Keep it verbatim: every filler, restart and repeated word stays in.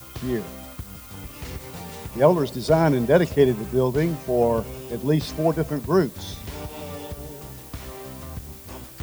year. The elders designed and dedicated the building for at least four different groups.